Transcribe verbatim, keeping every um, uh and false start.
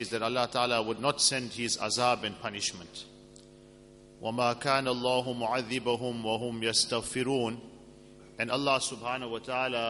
is that Allah Ta'ala would not send His azab and punishment. وَمَا كَانَ اللَّهُ مُعَذِّبَهُمْ وَهُمْ يَسْتَغْفِرُونَ. And Allah Subhanahu wa Ta'ala